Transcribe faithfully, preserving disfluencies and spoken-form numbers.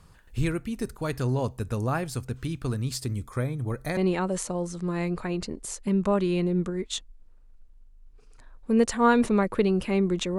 He repeated quite a lot that the lives of the people in eastern Ukraine were any other souls of my acquaintance, in body and in brute. When the time for my quitting Cambridge arrived,